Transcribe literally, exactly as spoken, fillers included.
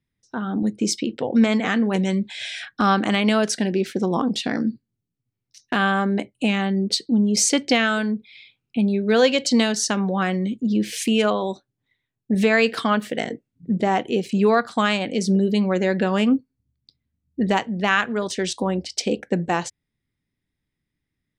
um, with these people, men and women. Um, and I know it's going to be for the long term. Um, and when you sit down and you really get to know someone, you feel very confident that if your client is moving where they're going, that that realtor is going to take the best